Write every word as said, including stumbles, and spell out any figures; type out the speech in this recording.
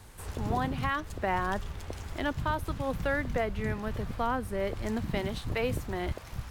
one half bath, and a possible third bedroom with a closet in the finished basement.